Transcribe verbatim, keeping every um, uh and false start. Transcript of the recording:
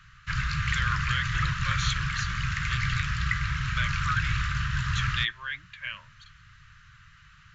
There are regular bus services linking McCurdy to neighboring towns.